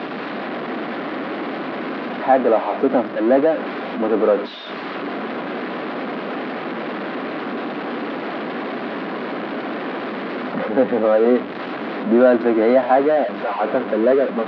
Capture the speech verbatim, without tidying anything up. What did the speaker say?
حاجة لو حطيتها في الثلاجة ما تبردش. دي بقى الفكرة، هي حاجة لو حطيتها في الثلاجة